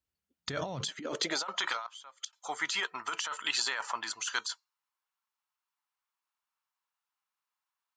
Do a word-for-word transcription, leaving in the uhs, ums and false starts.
Der Ort wie auch die gesamte Grafschaft profitierten wirtschaftlich sehr von diesem Schritt.